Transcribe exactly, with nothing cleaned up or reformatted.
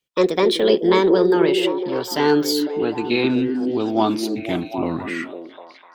And eventually man will nourish your sense where the game will once again flourish.